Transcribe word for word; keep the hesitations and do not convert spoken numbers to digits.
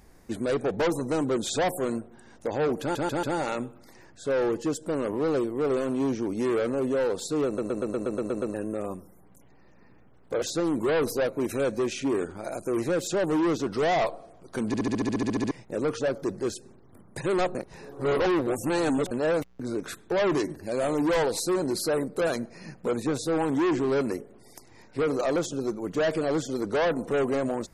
He's made for both of them been suffering the whole time. So it's just been a really, really unusual year. I know y'all are seeing, and um, but I've seen growth like we've had this year. I think we've had several years of drought. It looks like that this pent-up old family and everything is exploding. And I know y'all are seeing the same thing, but it's just so unusual, isn't it? Here, I listened to the, Jackie and I listened to the garden program on